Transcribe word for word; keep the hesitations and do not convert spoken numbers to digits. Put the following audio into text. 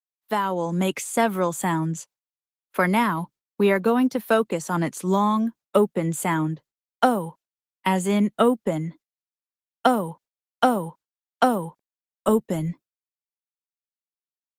vowel makes several sounds. For now, we are going to focus on its long, open sound, O, as in open. O, O, O, open.